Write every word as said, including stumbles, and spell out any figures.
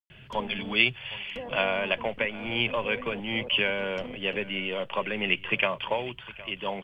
qu'on a loué. Euh, la compagnie a reconnu qu'il y avait des un problème électrique, entre autres, et donc